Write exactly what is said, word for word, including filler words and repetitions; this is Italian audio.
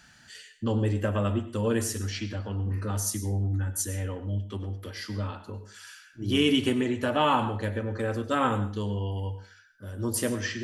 non meritava la vittoria e se n'è uscita con un classico uno a zero molto molto asciugato. Ieri che meritavamo, che abbiamo creato tanto, eh, non siamo riusciti